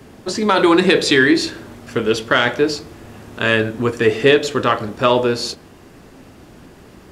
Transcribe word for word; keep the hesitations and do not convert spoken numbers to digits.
I was thinking about doing a hip series for this practice, and with the hips we're talking the pelvis.